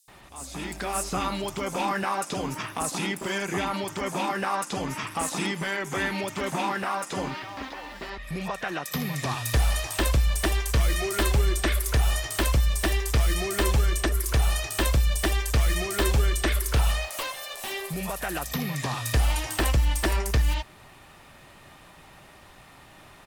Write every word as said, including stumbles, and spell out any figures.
Así cazamos, tu es Barnatón. Así perreamos, tu es Barnatón. Así bebemos, tu es Barnatón. Múmbate a la tumba. Ay, mole, wey. Ay, mole, wey. Ay, mole, wey. Múmbate a la tumba.